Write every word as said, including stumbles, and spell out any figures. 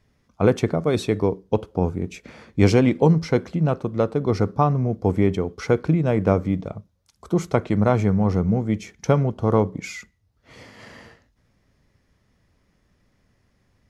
Ale ciekawa jest jego odpowiedź. Jeżeli on przeklina, to dlatego, że Pan mu powiedział: przeklinaj Dawida. Któż w takim razie może mówić: czemu to robisz?